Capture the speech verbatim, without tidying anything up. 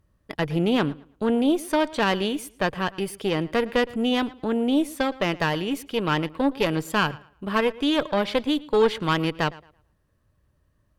अधिनियम उन्नीस सौ चालीस तथा इसके अंतर्गत नियम उन्नीस सौ पैंतालीस के मानकों के अनुसार भारतीय औषधि कोष मान्यता